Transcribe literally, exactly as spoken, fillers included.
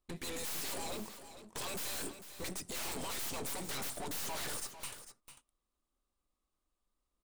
Mobilisierung konnte mit ihrem Heuschnupfen ganz gut steuern.